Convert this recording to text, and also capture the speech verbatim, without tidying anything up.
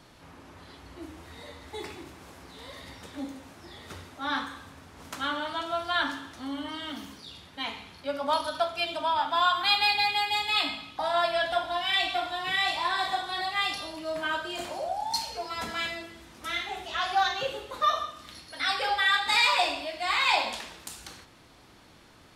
มามามามามามาอืมนี่โยกกระบอกกระตุกกินกระบอกบอกแน่แน่แน่แน่แน่แน่เออโยตกยังไงตกยังไงเออตกยังไงอู้โยมาตีนอู้โยมามันมันให้กี่เอาโยนี่สุดท้องมันเอาโยมาเต้ยังไง